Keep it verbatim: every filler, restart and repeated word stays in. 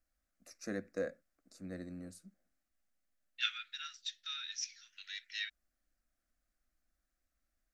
Türkçe rapte kimleri dinliyorsun? Ya ben birazcık daha eski kafadayım diye